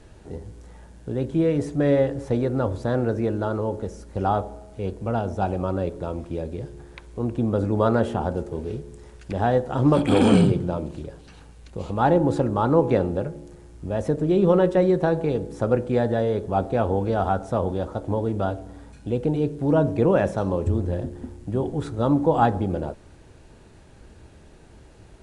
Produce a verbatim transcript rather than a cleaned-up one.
तो देखिए इसमें सैयदना हुसैन रज़ी अल्लाह अन्हु के ख़िलाफ़ एक बड़ा ज़ालिमाना इक़दाम किया गया, उनकी मज़लूमाना शहादत हो गई, नहायत अहमक लोगों ने इक़दाम किया। तो हमारे मुसलमानों के अंदर वैसे तो यही होना चाहिए था कि सब्र किया जाए, एक वाक़या हो गया, हादसा हो गया, ख़त्म हो गई बात, लेकिन एक पूरा गिरोह ऐसा मौजूद है जो उस गम को आज भी मनाता है।